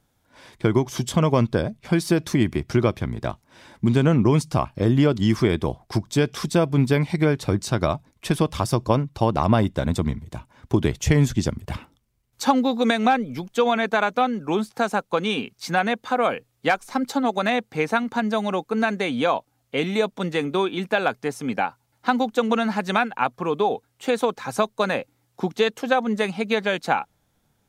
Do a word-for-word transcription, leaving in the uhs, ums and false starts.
결국 수천억 원대 혈세 투입이 불가피합니다. 문제는 론스타, 엘리엇 이후에도 국제 투자 분쟁 해결 절차가 최소 다섯 건 더 남아있다는 점입니다. 보도에 최인수 기자입니다. 청구 금액만 육조 원에 달하던 론스타 사건이 지난해 팔월 약 삼천억 원의 배상 판정으로 끝난 데 이어 엘리엇 분쟁도 일단락됐습니다. 한국 정부는 하지만 앞으로도 최소 다섯 건의 국제 투자 분쟁 해결 절차,